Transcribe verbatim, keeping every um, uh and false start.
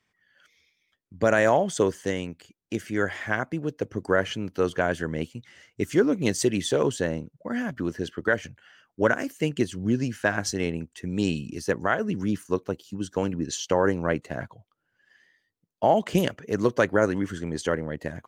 But I also think if you're happy with the progression that those guys are making, if you're looking at Sidy Sow saying, we're happy with his progression, what I think is really fascinating to me is that Riley Reiff looked like he was going to be the starting right tackle. All camp, it looked like Riley Reiff was going to be the starting right tackle.